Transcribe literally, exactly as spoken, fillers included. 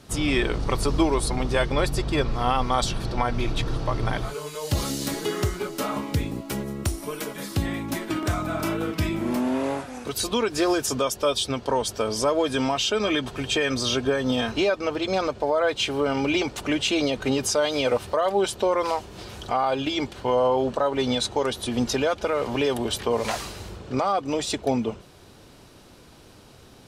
Процедуру самодиагностики на наших автомобильчиках. Погнали. Процедура делается достаточно просто. Заводим машину, либо включаем зажигание и одновременно поворачиваем лимб включения кондиционера в правую сторону, а лимб управления скоростью вентилятора в левую сторону на одну секунду.